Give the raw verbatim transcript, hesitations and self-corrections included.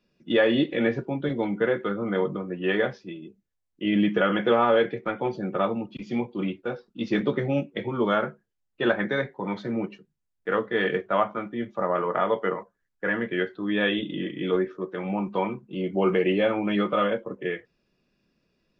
Y ahí, en ese punto en concreto, es donde, donde llegas y, y literalmente vas a ver que están concentrados muchísimos turistas y siento que es un, es un lugar que la gente desconoce mucho. Creo que está bastante infravalorado, pero créeme que yo estuve ahí y, y lo disfruté un montón y volvería una y otra vez porque